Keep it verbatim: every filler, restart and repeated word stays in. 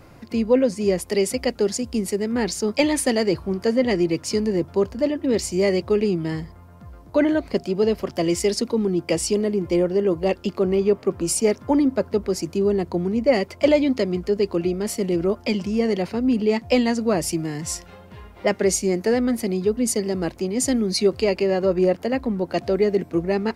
Los días trece, catorce y quince de marzo en la sala de juntas de la Dirección de Deporte de la Universidad de Colima, con el objetivo de fortalecer su comunicación al interior del hogar y con ello propiciar un impacto positivo en la comunidad. El Ayuntamiento de Colima celebró el Día de la Familia en Las Guásimas. La presidenta de Manzanillo, Griselda Martínez, anunció que ha quedado abierta la convocatoria del programa